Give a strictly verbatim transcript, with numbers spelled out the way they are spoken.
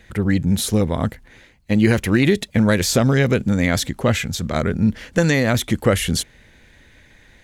to read in Slovak. And you have to read it and write a summary of it, and then they ask you questions about it. And then they ask you questions.